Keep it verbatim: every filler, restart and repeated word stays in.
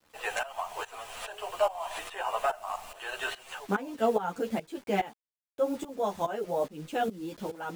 簡單嘛？為什麼真做不到啊？最好的辦法，我覺得就是馬英九話佢提出嘅東中國海和平倡議圖南